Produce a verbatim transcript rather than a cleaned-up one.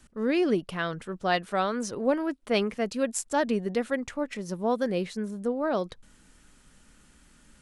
"Really, Count," replied Franz, "one would think that you had studied the different tortures of all the nations of the world."